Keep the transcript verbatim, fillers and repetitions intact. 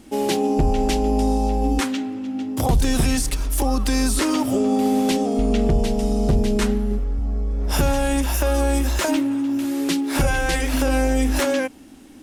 Prends tes risques, faut des euros. Hey, hey, hey.